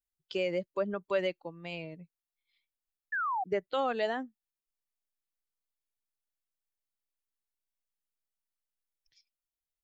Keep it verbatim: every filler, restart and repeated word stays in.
que después no puede comer. De todo le dan.